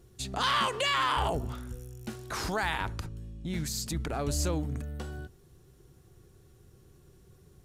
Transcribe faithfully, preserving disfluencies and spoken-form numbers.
Oh no! Crap! You stupid, I was so